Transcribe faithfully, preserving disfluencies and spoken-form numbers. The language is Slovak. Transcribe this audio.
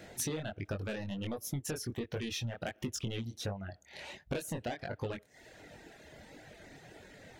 napríklad verejné nemocnice, sú tieto riešenia prakticky neviditeľné. Presne tak, ako lek...